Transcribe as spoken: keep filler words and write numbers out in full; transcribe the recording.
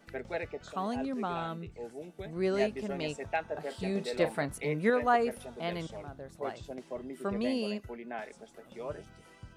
Calling your mom really can make a huge difference in your life and in your mother's life. For me,